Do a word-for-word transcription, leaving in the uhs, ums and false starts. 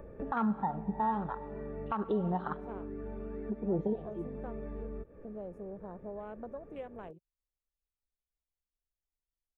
ตำของพี่แป้งอะทำเองไหมคะหรือซื้อเอาส้มตำส่วนใหญ่ซื้อค่ะเพราะว่ามันต้องเตรียมหลาย